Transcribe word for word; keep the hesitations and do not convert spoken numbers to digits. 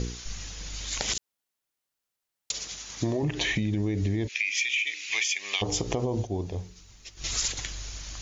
Мультфильмы две тысячи восемнадцатого года.